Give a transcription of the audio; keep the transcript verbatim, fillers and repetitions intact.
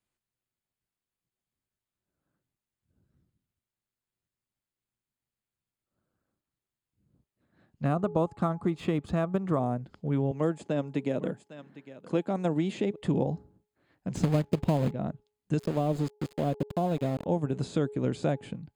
Now that both concrete shapes have been drawn, we will merge them together. Merge them together. Click on the Reshape tool and select the polygon. This allows us to slide the polygon over to the circular section.